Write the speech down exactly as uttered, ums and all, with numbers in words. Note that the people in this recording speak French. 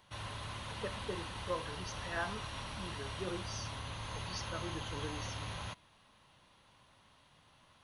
Le capitaine du port de Ouistreham, Yves Joris, a disparu de son domicile.